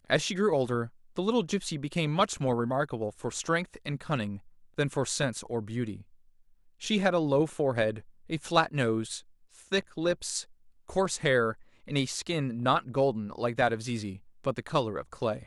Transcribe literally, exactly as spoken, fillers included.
As she grew older, the little gypsy became much more remarkable for strength and cunning than for sense or beauty. She had a low forehead, a flat nose, thick lips, coarse hair, and a skin not golden like that of Zizi, but the color of clay.